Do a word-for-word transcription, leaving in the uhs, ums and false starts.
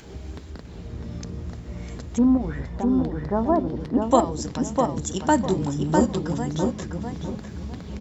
Ты можешь, ты можешь говорить, и паузу поставить, и подумать, и поговорить.